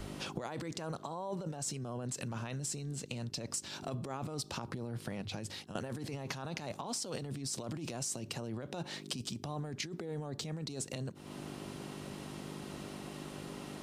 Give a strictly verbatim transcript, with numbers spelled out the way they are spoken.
where I break down all the messy moments and behind-the-scenes antics of Bravo's popular franchise. On Everything Iconic, I also interview celebrity guests like Kelly Ripa, Keke Palmer, Drew Barrymore, Cameron Diaz, and